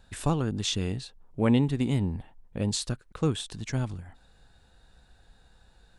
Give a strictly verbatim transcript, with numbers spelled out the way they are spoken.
He followed the chaise, went into the inn, and stuck close to the traveller.